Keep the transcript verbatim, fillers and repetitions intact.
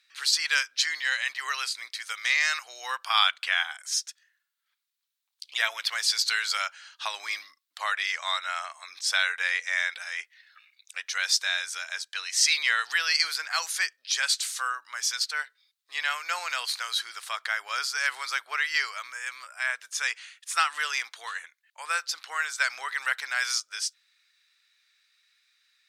Precita Junior, and you are listening to the Man Whore Podcast. Yeah, I went to my sister's uh, Halloween party on uh, on Saturday, and I I dressed as uh, as Billy Senior Really, it was an outfit just for my sister. You know, no one else knows who the fuck I was. Everyone's like, "What are you?" I'm, I'm, I had to say, it's not really important. All that's important is that Morgan recognizes this